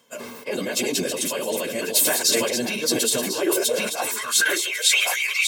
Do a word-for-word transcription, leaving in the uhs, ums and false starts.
And the matching internet helps you find qualified candidates fast, and indeed doesn't just help you hire fast.